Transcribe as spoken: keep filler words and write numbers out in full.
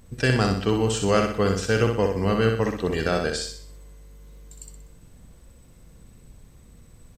mantuvo su arco en cero por nueve oportunidades.